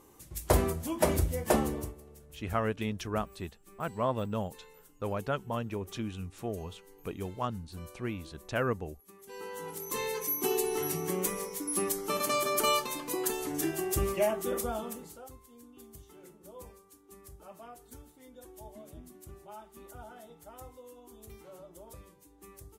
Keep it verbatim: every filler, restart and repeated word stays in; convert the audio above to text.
She hurriedly interrupted. I'd rather not, though I don't mind your twos and fours, but your ones and threes are terrible. Gather round is something you should know about two-finger boy, Marky Eye, Carlo in the road.